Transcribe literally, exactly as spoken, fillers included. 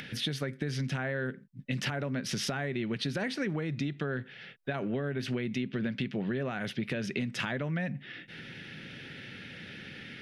It's just like this entire entitlement society, which is actually way deeper. That word is way deeper than people realize, because entitlement